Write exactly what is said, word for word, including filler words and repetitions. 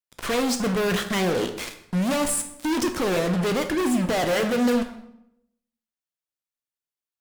praised the bird highly. Yes, he declared that it was better than the